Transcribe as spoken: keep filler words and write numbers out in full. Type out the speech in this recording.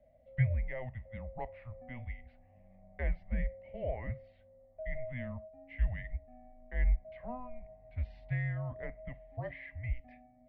spilling out of their ruptured bellies as they pause in their chewing and turn to stare at the fresh meat